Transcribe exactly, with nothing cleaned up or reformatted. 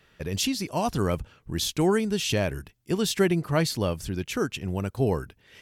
And she's the author of Restoring the Shattered, Illustrating Christ's Love Through the Church in One Accord.